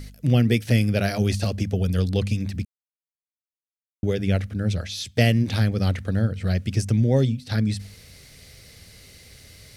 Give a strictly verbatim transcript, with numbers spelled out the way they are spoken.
one big thing that I always tell people when they're looking to be where the entrepreneurs are, spend time with entrepreneurs, right? Because the more you, time you